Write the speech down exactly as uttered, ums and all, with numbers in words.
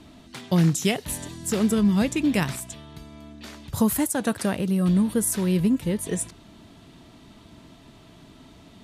Und jetzt zu unserem heutigen Gast. Professor Doktor Eleonore Zoe Winkels ist